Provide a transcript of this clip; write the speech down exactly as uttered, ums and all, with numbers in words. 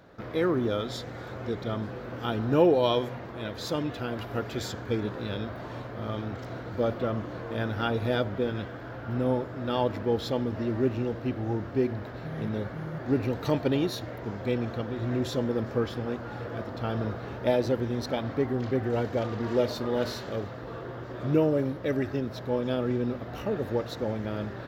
areas that um, I know of and have sometimes participated in, um, but um, and I have been know, knowledgeable of some of the original people who were big in the original companies, the gaming companies, and knew some of them personally at the time. And as everything's gotten bigger and bigger, I've gotten to be less and less of knowing everything that's going on or even a part of what's going on.